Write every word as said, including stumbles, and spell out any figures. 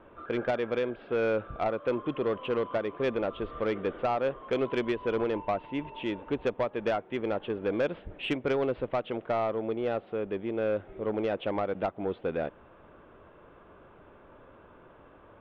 prin care vrem să arătăm tuturor celor care cred în acest proiect de țară că nu trebuie să rămânem pasivi, ci cât se poate de activi în acest demers și împreună să facem ca România să devină România cea mare de acum o sută de ani.